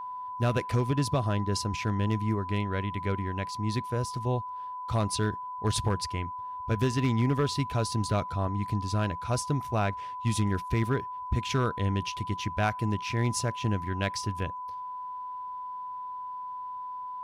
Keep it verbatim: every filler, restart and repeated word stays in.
Now that COVID is behind us, I'm sure many of you are getting ready to go to your next music festival, concert, or sports game. By visiting university customs dot com, you can design a custom flag using your favorite picture or image to get you back in the cheering section of your next event.